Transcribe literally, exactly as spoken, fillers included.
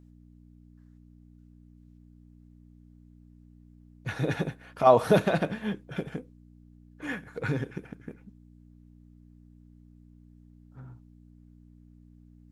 Không.